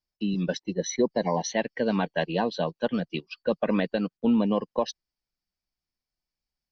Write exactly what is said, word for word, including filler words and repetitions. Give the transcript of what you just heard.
i investigació per a la cerca de materials alternatius que permeten un menor cost.